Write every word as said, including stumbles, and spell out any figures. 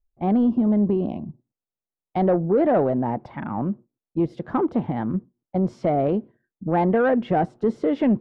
any human being. And a widow in that town used to come to him and say, render a just decision